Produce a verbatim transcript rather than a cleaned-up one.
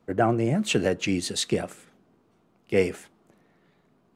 Write down the answer that Jesus gave. gave.